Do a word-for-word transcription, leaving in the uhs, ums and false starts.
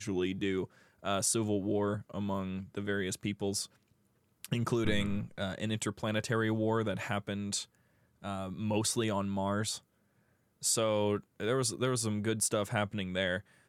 usually do uh, civil war among the various peoples, including uh, an interplanetary war that happened uh, mostly on Mars. So there was there was some good stuff happening there.